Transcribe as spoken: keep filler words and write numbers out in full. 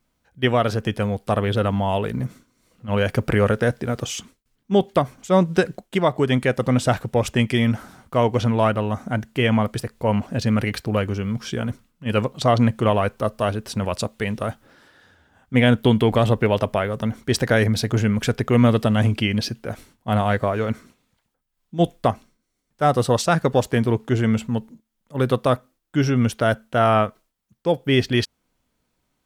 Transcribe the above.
diversetit ja muut tarvii saada maaliin, niin ne oli ehkä prioriteettina tuossa. Mutta se on te- kiva kuitenkin, että tuonne sähköpostiinkin Kaukosen laidalla at gmail piste com esimerkiksi tulee kysymyksiä, niin niitä saa sinne kyllä laittaa tai sitten sinne WhatsAppiin tai mikä nyt tuntuukaan sopivalta paikalta, niin pistäkää ihmeessä kysymyksiä, että kyllä me otetaan näihin kiinni sitten aina aika ajoin. Mutta tämä taisi olla sähköpostiin tullut kysymys, mutta oli tota kysymystä, että top viisi lista